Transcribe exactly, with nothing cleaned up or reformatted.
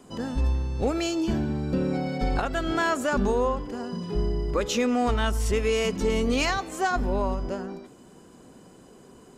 У меня одна забота, почему на свете нет завода.